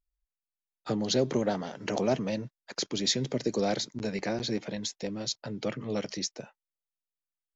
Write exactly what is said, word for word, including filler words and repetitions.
El museu programa, regularment, exposicions particulars dedicades a diferents temes entorn l'artista.